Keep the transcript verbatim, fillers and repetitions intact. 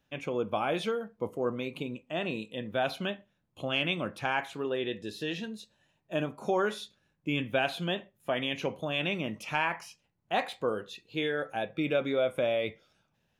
financial advisor before making any investment, planning, or tax-related decisions. And of course, the investment, financial planning, and tax experts here at B W F A